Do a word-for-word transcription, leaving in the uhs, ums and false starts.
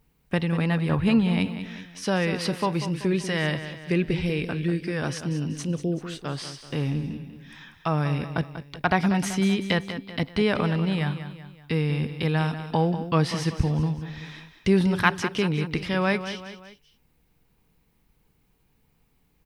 hvad det nu ender, vi er afhængige af, så, så får vi sådan en følelse af velbehag og lykke og sådan, sådan ros også. Øhm, og, og, og der kan man sige, at, at det at onanere, øh, eller og også se porno, det er jo sådan ret tilgængeligt. Det kræver ikke